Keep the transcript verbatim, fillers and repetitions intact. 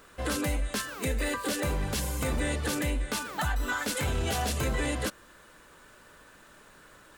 to me, give it to me, give it to me. Bad man thing, yeah, give it to me.